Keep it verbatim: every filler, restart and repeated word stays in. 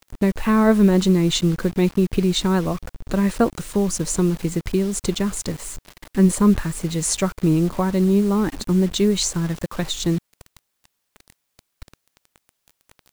No power of imagination could make me pity Shylock, but I felt the force of some of his appeals to justice, and some passages struck me in quite a new light on the Jewish side of the question.